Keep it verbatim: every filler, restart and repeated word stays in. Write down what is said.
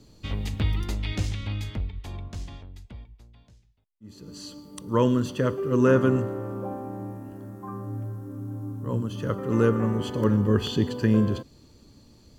Jesus. Romans chapter eleven. Romans chapter eleven, I'm going to start in verse sixteen. Just